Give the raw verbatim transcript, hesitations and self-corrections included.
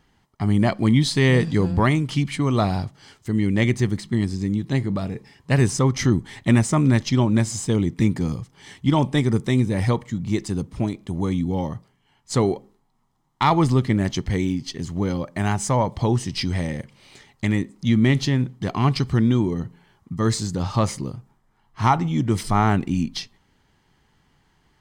I mean, that when you said mm-hmm. your brain keeps you alive from your negative experiences and you think about it, that is so true. And that's something that you don't necessarily think of. You don't think of the things that helped you get to the point to where you are. So I was looking at your page as well, and I saw a post that you had, and it, you mentioned the entrepreneur versus the hustler. How do you define each?